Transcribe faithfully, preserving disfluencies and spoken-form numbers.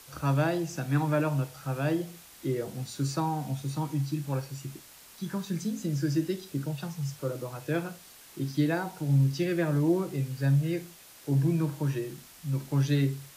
travail, ça met en valeur notre travail et on se sent, on se sent utile pour la société. Key Consulting, c'est une société qui fait confiance en ses collaborateurs et qui est là pour nous tirer vers le haut et nous amener au bout de nos projets. Nos projets